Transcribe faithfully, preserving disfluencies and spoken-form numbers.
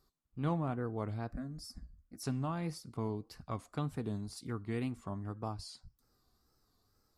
No matter what happens, it's a nice vote of confidence you're getting from your boss.